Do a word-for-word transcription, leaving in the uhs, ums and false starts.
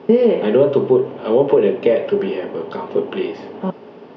I don't want to put I want put a cat to be have a comfort place.